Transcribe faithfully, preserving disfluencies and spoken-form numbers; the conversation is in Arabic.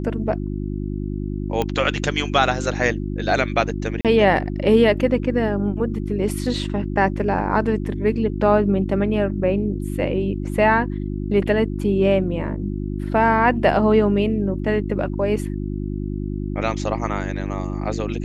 افترض بقى. هو بتقعدي كام يوم بقى على هذا الحال الألم بعد التمرين؟ هي هي كده كده مدة الاستشفاء بتاعت عضلة الرجل بتقعد من تمانية وأربعين ساعة لثلاث أيام يعني، فعدى اهو يومين وابتدت تبقى كويسة. لا بصراحة أنا يعني أنا عايز أقول لك